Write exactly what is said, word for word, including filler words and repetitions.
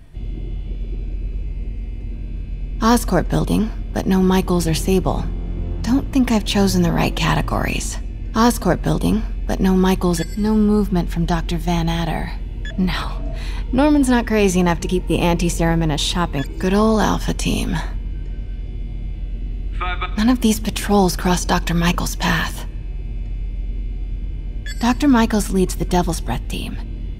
Oscorp building, but no Michaels or Sable. Don't think I've chosen the right categories. Oscorp building, but no Michaels or... No movement from Doctor Van Adder. No. Norman's not crazy enough to keep the anti-serum in a shopping... Good old Alpha team. None of these patrols cross Doctor Michaels' path. Doctor Michaels leads the Devil's Breath team.